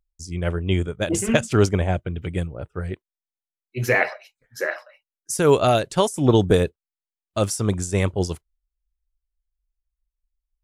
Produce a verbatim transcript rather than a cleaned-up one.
You never knew that that mm-hmm. disaster was going to happen to begin with, right? Exactly, exactly. So uh, tell us a little bit of some examples of